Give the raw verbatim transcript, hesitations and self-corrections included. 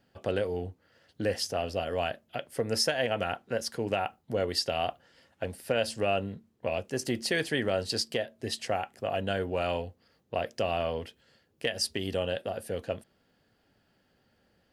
up a little list. I was like, right, from the setting I'm at, let's call that where we start. And first run, well, let's do two or three runs, just get this track that I know well, like dialed, get a speed on it that I feel comfortable.